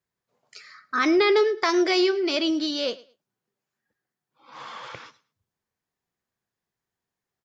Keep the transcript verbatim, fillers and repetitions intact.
அண்ணனும் தங்கையும் நெருங்கியே